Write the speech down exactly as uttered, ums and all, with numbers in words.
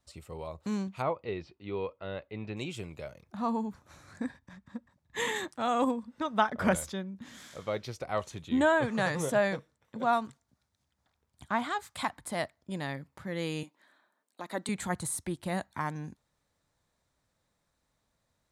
ask you for a while. Mm. How is your uh, Indonesian going? Oh, oh, not that question. Oh, no. Have I just outed you? No, no. So, well, I have kept it, you know, pretty. Like I do try to speak it and